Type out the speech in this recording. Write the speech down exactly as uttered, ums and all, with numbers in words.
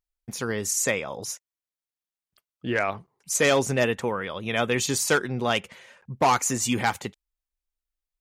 answer is sales. Yeah. Sales and editorial. You know, there's just certain like boxes you have to